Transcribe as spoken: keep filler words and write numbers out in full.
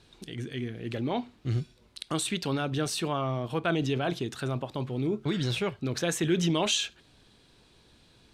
également. Mmh. Ensuite, on a bien sûr un repas médiéval qui est très important pour nous. Oui, bien sûr. Donc ça, c'est le dimanche.